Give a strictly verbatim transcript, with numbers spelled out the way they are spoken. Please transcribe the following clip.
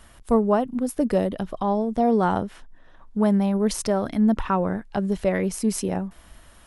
For what was the good of all their love when they were still in the power of the fairy Soussio?